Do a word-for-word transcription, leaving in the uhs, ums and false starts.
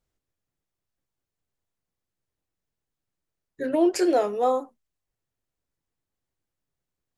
人工智能吗？